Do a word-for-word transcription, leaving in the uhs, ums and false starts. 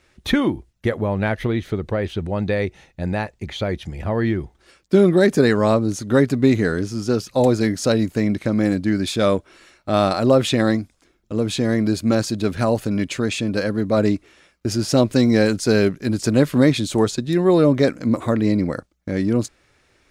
Two Get Well Naturallys for the price of one day, and that excites me. How are you? Doing great today, Rob. It's great to be here. This is just always an exciting thing to come in and do the show. Uh, I love sharing. I love sharing this message of health and nutrition to everybody. This is something, uh, it's a, and it's an information source that you really don't get hardly anywhere. Uh, you don't